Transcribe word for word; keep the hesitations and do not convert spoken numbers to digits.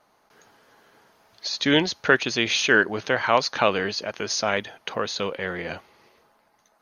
Students purchase a shirt with their house colors at the side torso area.